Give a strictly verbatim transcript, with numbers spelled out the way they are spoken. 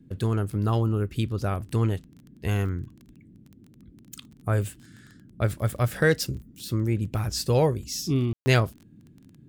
I've done and from knowing other people that have done it. Um, I've, I've, I've, I've heard some, some really bad stories. Mm. Now,